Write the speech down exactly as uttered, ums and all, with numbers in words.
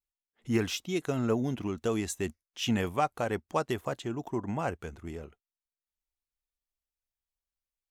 El știe că în lăuntrul tău este cineva care poate face lucruri mari pentru el.